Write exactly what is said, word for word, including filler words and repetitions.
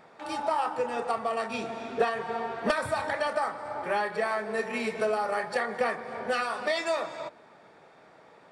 Kita kena tambah lagi. Dan masa akan datang, kerajaan negeri telah rancangkan nak bina